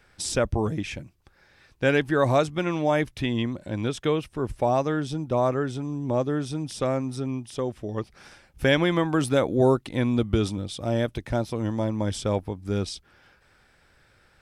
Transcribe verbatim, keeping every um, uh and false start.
separation. That if you're a husband and wife team, and this goes for fathers and daughters and mothers and sons and so forth, family members that work in the business, I have to constantly remind myself of this.